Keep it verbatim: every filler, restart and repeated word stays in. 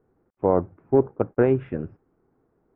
for food corporations.